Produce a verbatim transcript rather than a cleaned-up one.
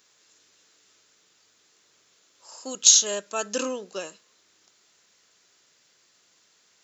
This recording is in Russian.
худшая подруга